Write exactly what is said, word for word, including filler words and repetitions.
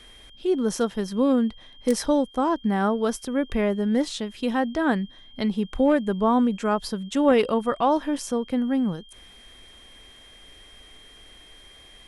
Heedless of his wound, his whole thought now was to repair the mischief he had done, and he poured the balmy drops of joy over all her silken ringlets.